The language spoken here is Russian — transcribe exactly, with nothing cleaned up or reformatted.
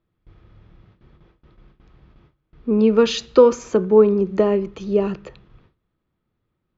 ни во что с собой не давит яд